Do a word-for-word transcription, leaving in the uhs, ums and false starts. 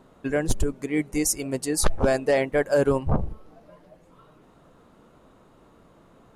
children to greet these images when they entered a room.